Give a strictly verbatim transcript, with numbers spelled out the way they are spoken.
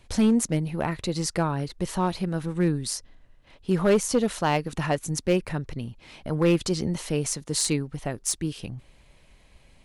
Plainsmen who acted as guide bethought him of a ruse. He hoisted a flag of the Hudson's Bay Company and waved it in the face of the Sioux without speaking.